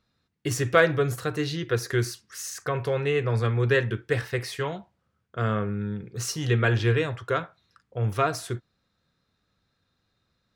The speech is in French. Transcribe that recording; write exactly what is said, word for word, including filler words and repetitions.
Et c'est pas une bonne stratégie parce que quand on est dans un modèle de perfection, euh, s'il est mal géré en tout cas, on va se